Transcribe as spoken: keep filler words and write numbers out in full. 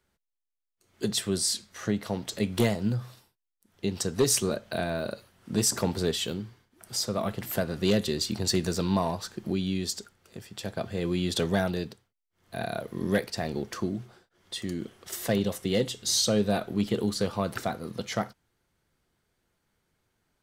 which was pre-comped again into this uh, this composition so that I could feather the edges. You can see there's a mask. We used, if you check up here, we used a rounded uh, rectangle tool to fade off the edge so that we could also hide the fact that the track